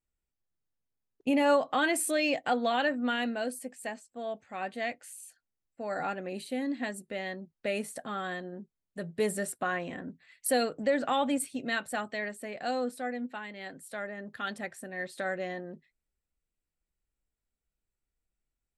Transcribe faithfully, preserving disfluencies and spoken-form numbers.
You know, honestly, a lot of my most successful projects for automation has been based on the business buy-in. So there's all these heat maps out there to say, oh, start in finance, start in contact center, start in